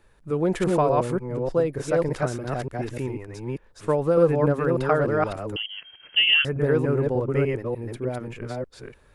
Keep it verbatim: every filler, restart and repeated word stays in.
The winter fall offered the plague a second time attack the Athenians, for although it had never entirely left, there had been a notable abatement in its ravages.